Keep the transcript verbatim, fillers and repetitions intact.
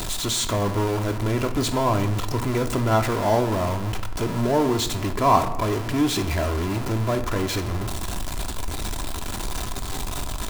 Mister Scarborough had made up his mind, looking at the matter all round, that more was to be got by abusing Harry than by praising him.